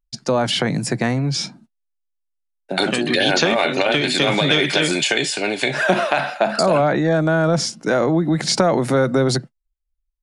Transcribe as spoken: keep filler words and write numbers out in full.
dive straight into games. Oh, do, do, yeah, no, I'm glad. If you don't want any pleasantries or anything. Oh, uh, yeah, no, that's uh, we we could start with. Uh, there was a